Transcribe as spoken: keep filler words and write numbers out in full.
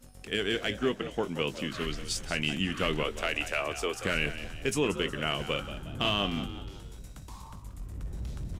It, it, I grew up in Hortonville too, so it was this tiny. You talk about tiny town, so it's kind of it's a little bigger now, but um,